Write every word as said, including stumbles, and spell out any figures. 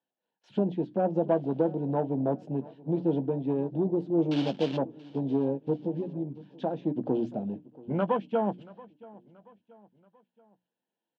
Sprzęt się sprawdza, bardzo dobry, nowy, mocny. Myślę, że będzie długo służył i na pewno będzie w odpowiednim czasie wykorzystany. Nowością